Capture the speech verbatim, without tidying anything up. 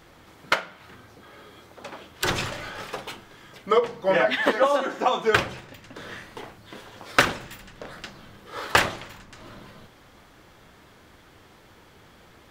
Nope, going yeah. back. Shoulders, don't do it.